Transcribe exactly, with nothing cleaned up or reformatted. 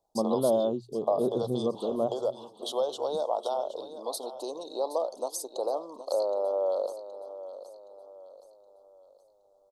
امال ايه اللي صرافي. هيعيش؟ ايه اه إيه- إيه كده اللي في برضه ايه اللي ايه ده. هيحصل؟ شويه شويه بعدها الموسم التاني يلا نفس الكلام. آه